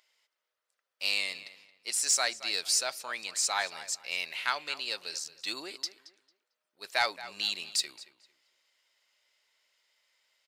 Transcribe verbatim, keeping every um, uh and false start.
And it's this idea of suffering in silence, and how many of us do it without needing to.